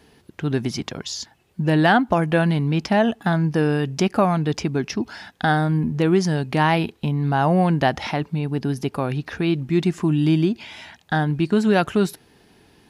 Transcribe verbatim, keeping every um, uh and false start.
to the visitors. The lamps are done in metal and the decor on the table too. And there is a guy in Mahon that helped me with those decor. He created beautiful lily. And because we are close